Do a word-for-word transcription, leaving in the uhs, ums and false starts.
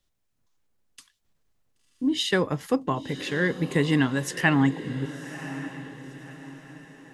Let me show a football picture because you know that's kind of like